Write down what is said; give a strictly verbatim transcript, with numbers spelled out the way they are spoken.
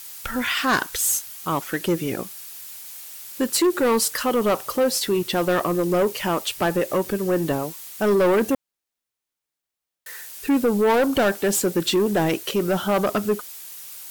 Perhaps I'll forgive you." The two girls cuddled up close to each other on the low couch by the open window and lowered their Through the warm darkness of the June night came the hum of the